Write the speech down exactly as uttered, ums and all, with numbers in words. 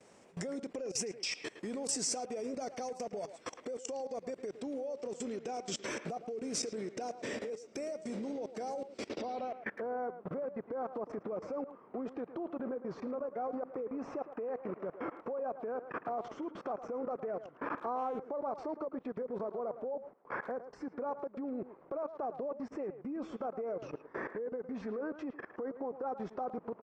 ganho de presente e não se sabe ainda a causa da morte. O pessoal da B P T U, outras unidades da Polícia Militar, esteve no local para é, ver de perto a situação. O Instituto de Medicina Legal e a perícia técnica foi até a subestação da DESCO. A informação que obtivemos agora há pouco é que se trata de um prestador de serviço da DESCO. Ele é vigilante, foi encontrado em estado de